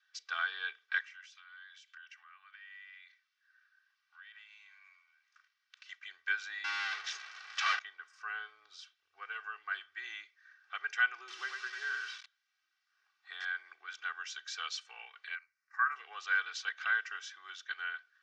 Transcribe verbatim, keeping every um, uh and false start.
It's diet, exercise, spirituality, reading, keeping busy, talking to friends, whatever it might be. I've been trying to lose weight for years and was never successful. And part of it was I had a psychiatrist who was going to